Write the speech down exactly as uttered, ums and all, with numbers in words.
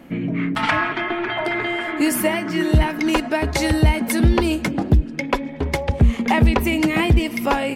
You said you loved me, but you lied to me. Everything I did for you,